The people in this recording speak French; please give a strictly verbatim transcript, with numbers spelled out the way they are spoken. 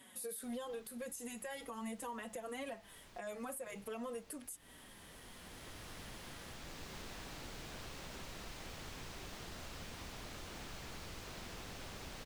Je me souviens de tout petits détails quand on était en maternelle. Euh, moi, ça va être vraiment des tout petits...